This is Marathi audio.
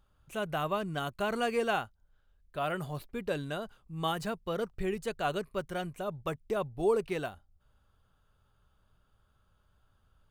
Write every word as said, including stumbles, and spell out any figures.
चा दावा नाकारला गेला कारण हॉस्पिटलनं माझ्या परतफेडीच्या कागदपत्रांचा बट्ट्याबोळ केला.